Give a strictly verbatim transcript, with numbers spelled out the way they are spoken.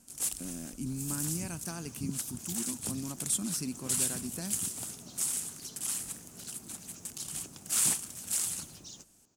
eh, in maniera tale che in futuro, quando una persona si ricorderà di te,